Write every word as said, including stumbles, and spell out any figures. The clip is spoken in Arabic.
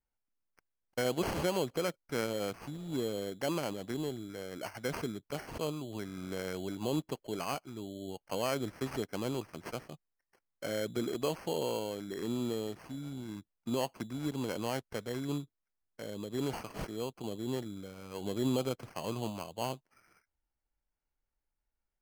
آه، بص زي ما قلت لك، آه، في آه، جمع ما بين ال- الأحداث اللي بتحصل وال- والمنطق والعقل وقواعد الفيزياء كمان والفلسفة. آه، بالإضافة لأن في نوع كبير من أنواع التباين آه، ما بين الشخصيات وما بين ال- وما بين مدى تفاعلهم مع بعض.